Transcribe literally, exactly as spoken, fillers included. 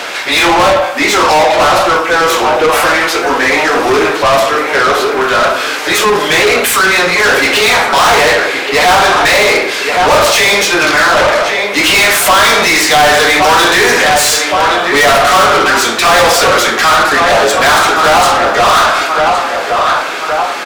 And you know what? These are all plaster of Paris window frames that were made here, wood and plaster of Paris that were done. These were made for in here. If you can't buy it, you have it made. What's changed in America? You can't find these guys anymore to do this. We have carpenters and tile setters and concrete guys. Master craftsmen are gone.